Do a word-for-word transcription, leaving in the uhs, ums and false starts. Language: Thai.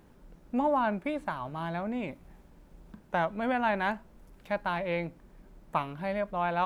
เมื่อวานพี่สาวมาแล้วนี่แต่ไม่เป็นไรนะแค่ตายเองฝังให้เรียบร้อยแล้ว